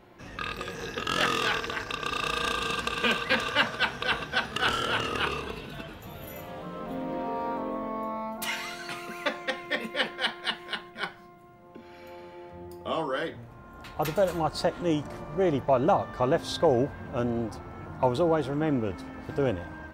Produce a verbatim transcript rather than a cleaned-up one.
All right. I developed my technique really by luck. I left school and I was always remembered for doing it.